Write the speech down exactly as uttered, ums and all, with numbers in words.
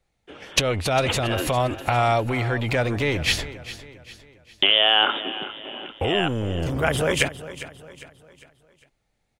Joe Exotic's on the phone. Uh, we heard you got engaged. Yeah. Oh. Congratulations.